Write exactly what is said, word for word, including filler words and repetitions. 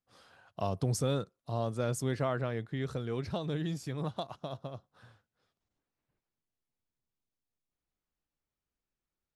啊，动森啊，在 Switch 二上也可以很流畅的运行了。哈哈